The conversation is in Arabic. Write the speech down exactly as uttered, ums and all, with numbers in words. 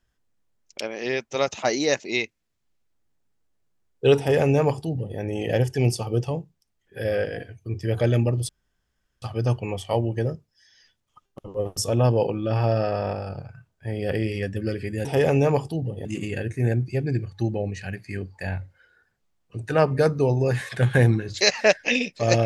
يعني ايه طلعت حقيقة في ايه؟ طلعت حقيقة إن هي مخطوبة، يعني عرفت من صاحبتها. آه كنت بكلم برضو صاحبتها، كنا أصحاب وكده. بسألها بقول لها هي إيه هي الدبلة اللي في إيديها؟ الحقيقة إن هي مخطوبة. يعني دي إيه؟ قالت لي يا ابني دي مخطوبة ومش عارف إيه وبتاع. قلت لها بجد والله تمام ماشي.